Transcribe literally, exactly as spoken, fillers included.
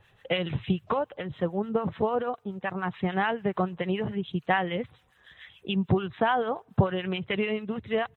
el FICOT, el segundo Foro Internacional de Contenidos Digitales, impulsado por el Ministerio de Industria